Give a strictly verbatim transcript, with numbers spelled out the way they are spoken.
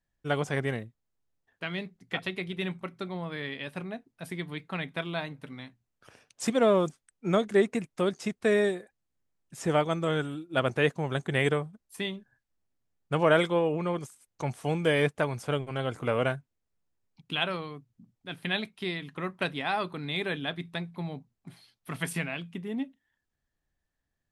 La cosa que tiene. También, Ah, ¿cachai? Que aquí tienen puerto como de Ethernet, así que podéis conectarla a internet. sí, pero ¿no creéis que el- todo el chiste se va cuando el- la pantalla es como blanco y negro? Sí, No por algo uno s- confunde esta consola con una calculadora. claro. Al final es que el color plateado con negro, el lápiz tan como profesional que tiene.